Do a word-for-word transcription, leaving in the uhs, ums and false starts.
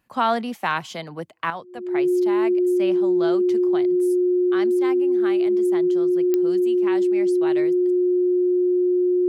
quality fashion without the price tag, say hello to Quince. I'm snagging high-end essentials like cozy cashmere sweaters,